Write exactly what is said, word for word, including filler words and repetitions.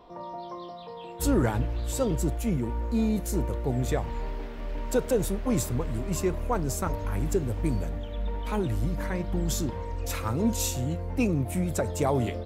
自然甚至具有医治的功效。这正是为什么有一些患上癌症的病人，他离开都市，长期定居在郊野。